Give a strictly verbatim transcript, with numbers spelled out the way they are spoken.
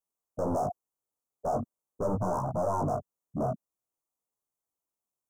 เป็นแบบแบบเป็นขนาดเพราะว่าแบบแบบ